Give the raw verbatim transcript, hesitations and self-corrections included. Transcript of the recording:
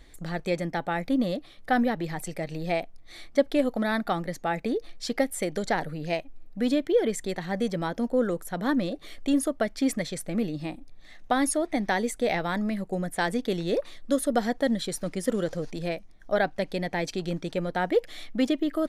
Bharatiya Janata party ने कामयाबी हासिल कर ली है, जबकि हुक्मरान कांग्रेस पार्टी शिकस्त से दोचार हुई है। बीजेपी और इसकी इत्तेहादी जमातों को लोकसभा में तीन सौ पच्चीस नशिस्तें मिली हैं। पाँच सौ तैंतालीस के ऐवान में हुकूमत साजी के लिए दो सौ बहत्तर नशिस्तों की जरूरत होती है और अब तक के नताइज की गिनती के मुताबिक बीजेपी को